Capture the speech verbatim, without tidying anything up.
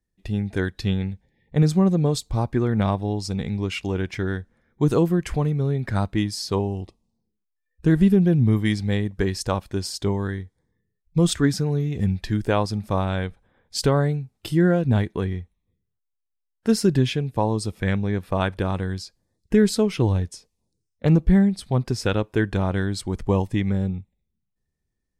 eighteen thirteen, and is one of the most popular novels in English literature, with over twenty million copies sold. There have even been movies made based off this story, most recently in two thousand five, starring Keira Knightley. This edition follows a family of five daughters. They are socialites, and the parents want to set up their daughters with wealthy men.